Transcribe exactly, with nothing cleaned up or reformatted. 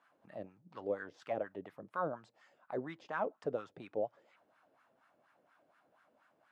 and the lawyers scattered to different firms, I reached out to those people